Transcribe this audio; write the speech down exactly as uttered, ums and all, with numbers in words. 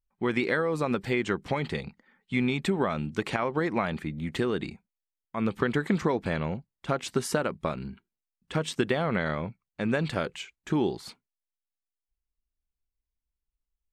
Where the arrows on the page are pointing, you need to run the Calibrate Line Feed utility. On the printer control panel, touch the Setup button. Touch the down arrow, and then touch Tools.